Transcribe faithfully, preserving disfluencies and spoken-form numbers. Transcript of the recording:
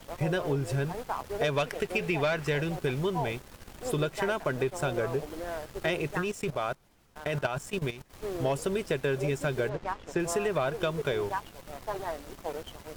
हिन उलझन ऐं वक्त की दीवार जहिड़ियुनि फिल्मुनि में सुलक्षणा पंडित सां गॾु ऐं इतनी सी बात ऐं दासी में मौसमी चटर्जीअ सां गॾु सिलसिलेवार कमु कयो।